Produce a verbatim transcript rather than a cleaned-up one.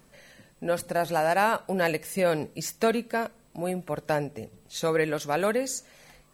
nos trasladará una lección histórica muy importante sobre los valores